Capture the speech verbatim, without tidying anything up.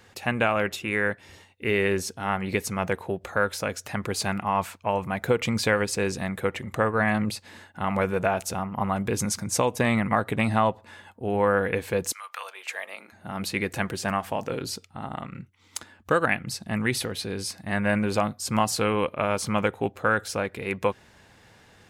ten dollars tier is um, you get some other cool perks like ten percent off all of my coaching services and coaching programs, um, whether that's um, online business consulting and marketing help, or if it's mobility training. Um, so you get ten percent off all those um, programs and resources. And then there's some also uh, some other cool perks like a book